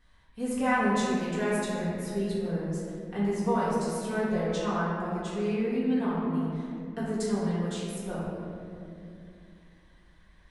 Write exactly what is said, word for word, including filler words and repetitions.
His gallantry addressed her in sweet words, and his voice destroyed their charm by the dreary monotony of the tone in which he spoke.